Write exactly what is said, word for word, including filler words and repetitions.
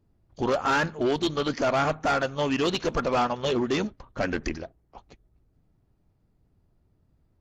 ഖുർആൻ ഓതുന്നത് കറാഹത്താണെന്നോ വിരോധിക്കപ്പെട്ടതാണെന്നോ എവിടെയും കണ്ടിട്ടില്ല.